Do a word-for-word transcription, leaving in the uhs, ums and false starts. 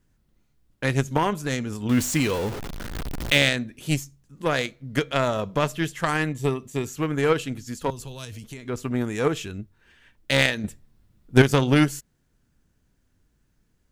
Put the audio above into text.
and his mom's name is Lucille, and he's like, uh, Buster's trying to, to swim in the ocean because he's told his whole life he can't go swimming in the ocean, and there's a loose